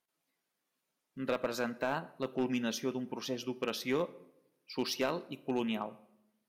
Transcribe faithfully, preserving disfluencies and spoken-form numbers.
Representà la culminació d'un procés d'opressió social i colonial.